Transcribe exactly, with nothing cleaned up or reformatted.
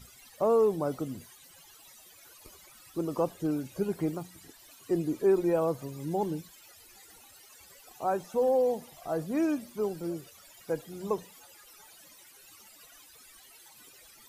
Oh my goodness. When I got to Tirikina in the early hours of the morning, I saw a huge building that looked